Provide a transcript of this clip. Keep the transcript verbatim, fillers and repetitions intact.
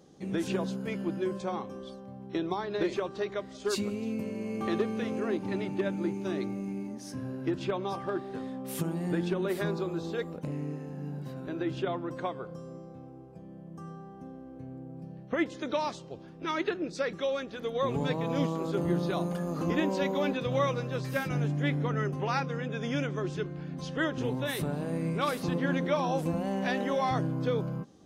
They shall speak with new tongues. In my name they shall take up serpents. And if they drink any deadly thing, it shall not hurt them. They shall lay hands on the sick, and they shall recover. Preach the gospel. Now, he didn't say go into the world and make a nuisance of yourself. He didn't say go into the world and just stand on a street corner and blather into the universe of spiritual things. No, he said you're to go and you are to